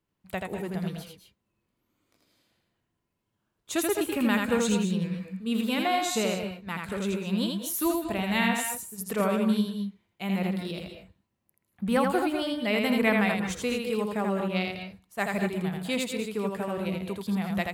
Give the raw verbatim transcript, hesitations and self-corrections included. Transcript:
tak uvedomiť. Čo sa týka makroživín, my vieme, že makroživiny sú pre nás zdrojmi energie. Bielkoviny na jeden gram majú štyri kilokalórie, sacharidy majú tiež štyri kilokalórie, tuky majú tak